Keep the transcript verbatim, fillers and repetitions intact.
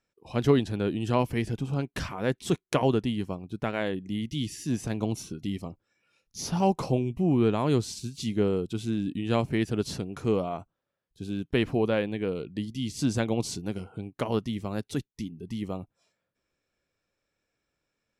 环球影城的云霄飞车就突然卡在最高的地方，就大概离地四三公尺的地方，超恐怖的。然后有十几个就是云霄飞车的乘客啊，就是被迫在那个离地四三公尺那个很高的地方，在最顶的地方。